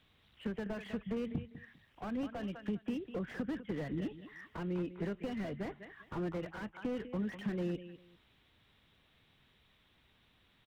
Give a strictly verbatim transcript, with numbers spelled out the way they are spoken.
শ্রোতা দর্শকদের অনেক অনেক প্রীতি ও শুভেচ্ছা জানিয়ে আমি রোকেয়া হায়দার আমাদের আজকের অনুষ্ঠানে